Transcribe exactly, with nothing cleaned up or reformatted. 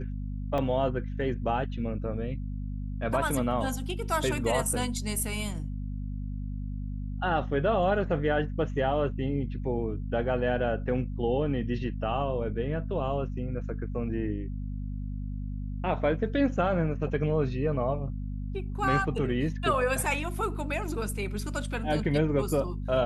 famosa que fez Batman também. É tá, Batman mas, não. Mas o que que tu achou interessante Gotham. Nesse aí? Ah, foi da hora essa viagem espacial, assim, tipo, da galera ter um clone digital, é bem atual, assim, nessa questão de... Ah, faz você pensar, né, nessa tecnologia nova. Que quadro! Bem futurística. Não, eu, essa aí foi o que eu menos gostei, por isso que eu tô te perguntando. É o que menos gostou. gostou. Ah.